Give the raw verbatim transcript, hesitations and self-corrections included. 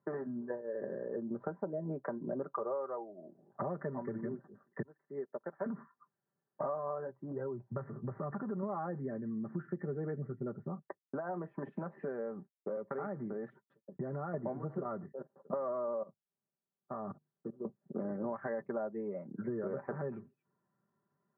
المسلسل يعني كان أمير كرارة و اه كان كان جميل كتير. طب كان حلو اه لا تقيل قوي، بس بس اعتقد ان هو عادي يعني ما فيهوش فكره زي بقيه المسلسلات صح؟ لا مش مش نفس طريقه عادي يعني عادي مسلسل عادي اه اه يعني هو حاجه كده عاديه يعني زي بس حلو.